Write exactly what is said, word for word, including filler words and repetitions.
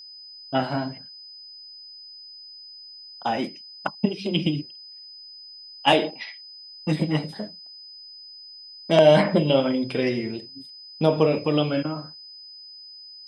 Ajá. Ay. Ay. Ah, no, increíble. No, por, por lo menos.